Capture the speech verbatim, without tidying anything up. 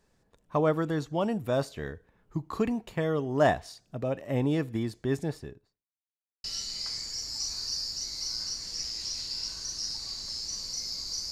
However, there's one investor who couldn't care less about any of these businesses.